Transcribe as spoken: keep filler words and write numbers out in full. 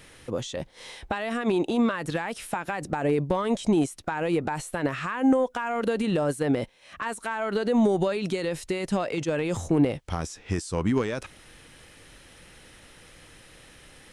باشه. برای همین این مدرک فقط برای بانک نیست، برای بستن هر نوع قراردادی لازمه، از قرارداد موبایل گرفته تا اجاره خونه. پس حسابی باید